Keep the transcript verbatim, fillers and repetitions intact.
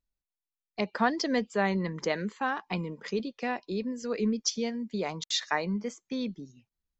Er konnte mit seinem Dämpfer einen Prediger ebenso imitieren wie ein schreiendes Baby.